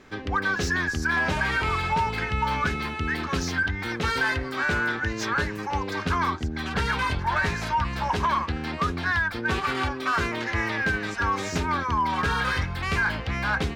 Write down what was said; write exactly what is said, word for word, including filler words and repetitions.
What does she say? Are you a walking boy? Because she live like marriage right for to us. And you will praise on for her. But then never know that kills your soul.